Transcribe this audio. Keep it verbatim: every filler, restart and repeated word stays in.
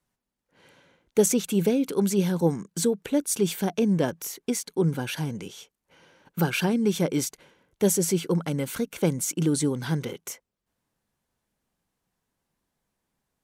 Dass sich die Welt um sie herum so plötzlich verändert, ist unwahrscheinlich. Wahrscheinlicher ist, dass es sich um eine Frequenzillusion handelt.